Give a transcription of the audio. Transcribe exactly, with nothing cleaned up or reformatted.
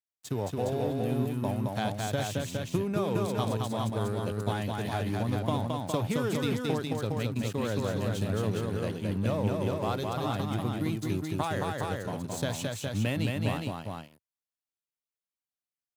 to a whole new phone patch session. Who knows how much longer the client could have you on the phone. So here is the importance of making sure, as I mentioned earlier, that you know the allotted time you've agreed to prior to the phone session. Many clients